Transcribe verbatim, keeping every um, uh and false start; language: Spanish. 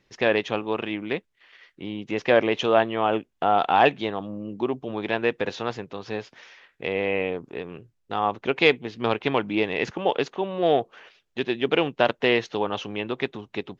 tienes que haber hecho algo horrible y tienes que haberle hecho daño al- a, a alguien o a un grupo muy grande de personas, entonces, eh, em, no, creo que es mejor que me olviden. Es como, es como yo, te- yo preguntarte esto, bueno, asumiendo que tu, que tu